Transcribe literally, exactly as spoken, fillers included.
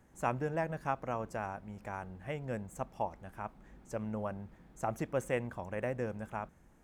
สามเดือนแรกนะครับเราจะมีการให้เงินซัพพอร์ตนะครับจำนวน สามสิบเปอร์เซ็นต์ ของรายได้เดิมนะครับ